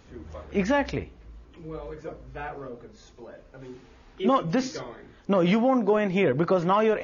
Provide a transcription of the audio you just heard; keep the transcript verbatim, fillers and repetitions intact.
two fucking... Exactly. Well, except that row could split. I mean, if no, this... Going. No, you won't go in here because now you're